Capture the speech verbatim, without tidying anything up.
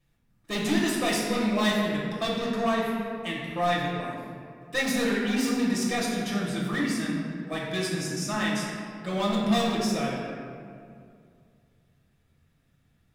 They do this by splitting life into public life and private life. Things that are easily discussed in terms of reason, like business and science, go on the public side of it.